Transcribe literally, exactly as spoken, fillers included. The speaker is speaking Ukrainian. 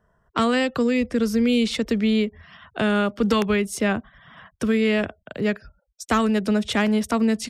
Але коли ти розумієш, що тобі е, подобається, твоє як ставлення до навчання, ставлення